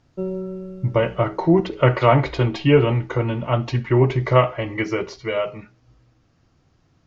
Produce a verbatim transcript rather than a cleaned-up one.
Bei akut erkrankten Tieren können Antibiotika eingesetzt werden.